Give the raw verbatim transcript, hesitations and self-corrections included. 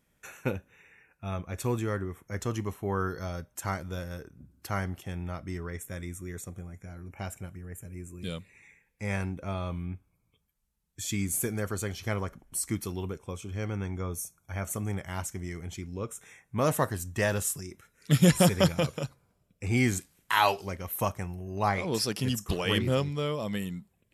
um, I told you already. I told you before. Uh, time the time cannot be erased that easily, or something like that, or the past cannot be erased that easily. Yeah. And um, she's sitting there for a second. She kind of like scoots a little bit closer to him, and then goes, "I have something to ask of you." And she looks. Motherfucker's dead asleep, sitting up. And he's out like a fucking light. I was like, can it's you blame crazy. him though? I mean.